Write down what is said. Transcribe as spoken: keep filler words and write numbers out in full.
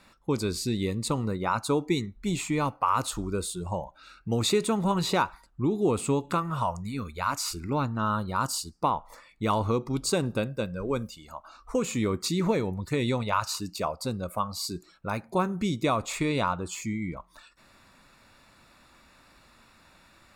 或者是严重的牙周病必须要拔除的时候，某些状况下，如果说刚好你有牙齿乱啊、牙齿暴、咬合不正等等的问题，或许有机会我们可以用牙齿矫正的方式来关闭掉缺牙的区域。